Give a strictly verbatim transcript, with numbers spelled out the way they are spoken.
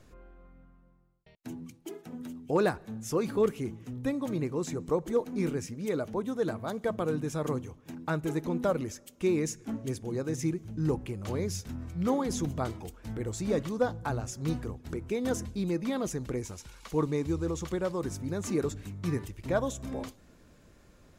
Hola, soy Jorge. Tengo mi negocio propio y recibí el apoyo de la Banca para el Desarrollo. Antes de contarles qué es, les voy a decir lo que no es. No es un banco, pero sí ayuda a las micro, pequeñas y medianas empresas por medio de los operadores financieros identificados por